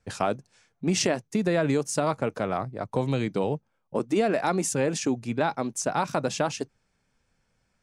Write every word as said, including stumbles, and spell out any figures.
אחד, מי שעתיד היה להיות שר הכלכלה, יעקב מרידור, הודיע לעם ישראל שהוא גילה המצאה חדשה ש...